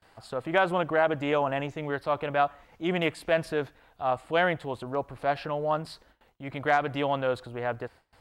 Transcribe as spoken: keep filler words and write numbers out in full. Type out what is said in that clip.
So if you guys want to grab a deal on anything we were talking about, even the expensive uh, flaring tools, the real professional ones, you can grab a deal on those because we have